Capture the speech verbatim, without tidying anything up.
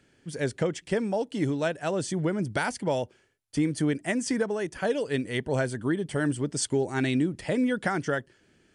as Coach Kim Mulkey, who led L S U women's basketball team to an N C double A title in April, has agreed to terms with the school on a new ten-year contract